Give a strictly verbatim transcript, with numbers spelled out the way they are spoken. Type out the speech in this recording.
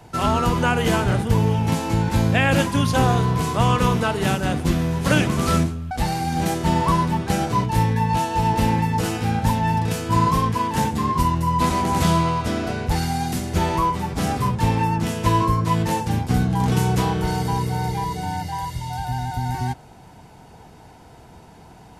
On en a rien à foutre, et de tout ça, on en a rien à foutre. Flûte.